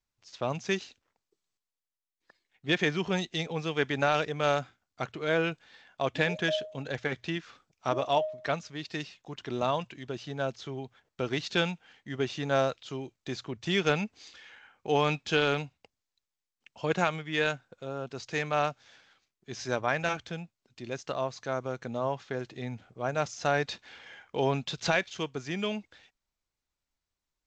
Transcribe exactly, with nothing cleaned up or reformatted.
zwanzig. Wir versuchen in unseren Webinaren immer aktuell, authentisch und effektiv, aber auch ganz wichtig, gut gelaunt über China zu berichten, über China zu diskutieren. Und äh, heute haben wir äh, das Thema, ist ja Weihnachten, die letzte Ausgabe genau fällt in Weihnachtszeit und Zeit zur Besinnung.